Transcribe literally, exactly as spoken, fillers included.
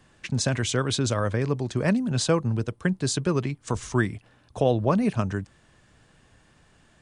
Center services are available to any Minnesotan with a print disability for free. Call one eight hundred